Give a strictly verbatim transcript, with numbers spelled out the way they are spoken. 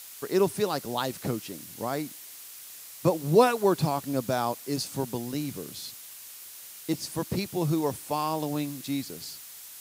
it'll feel like life coaching, right? But what we're talking about is for believers. It's for people who are following Jesus.